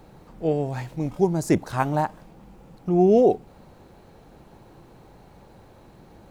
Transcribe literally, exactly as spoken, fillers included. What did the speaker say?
โอ้ยมึงพูดมาสิบครั้งแล้วรู้